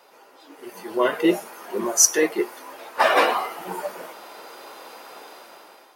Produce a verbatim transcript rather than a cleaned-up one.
If you want it, you must take it.